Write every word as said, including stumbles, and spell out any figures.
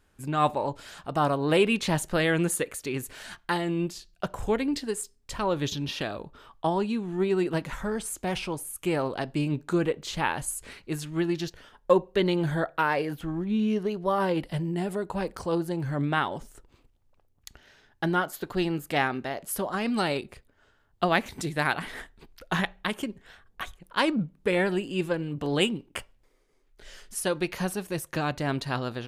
novel about a lady chess player in the sixties. And according to this television show, all you really, like, her special skill at being good at chess is really just opening her eyes really wide and never quite closing her mouth. And that's the Queen's Gambit. So I'm like, oh, I can do that. I, I can, I, I barely even blink. So because of this goddamn television